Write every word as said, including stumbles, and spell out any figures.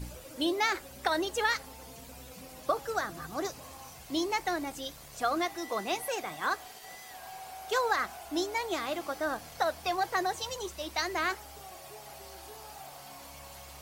みんなこんにちは。僕は守。みんなと同じ小学ごねん生だよ。今日はみんなに会えることをとっても楽しみにしていたんだ。